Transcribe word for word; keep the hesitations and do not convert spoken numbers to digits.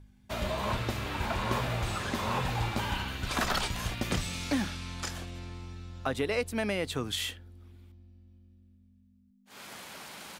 Acele etmemeye çalış.